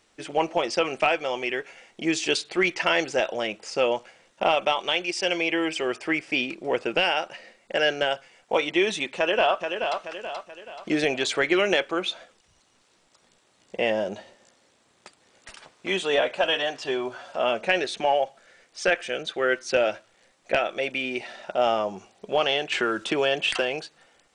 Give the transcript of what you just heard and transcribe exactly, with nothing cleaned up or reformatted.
one point seven five millimeter, use just three times that length. So uh, about ninety centimeters or three feet worth of that. And then uh, what you do is you cut it up, cut it up, cut it up, cut it up, using just regular nippers. And usually I cut it into uh, kind of small sections where it's uh, got maybe um, one inch or two inch things.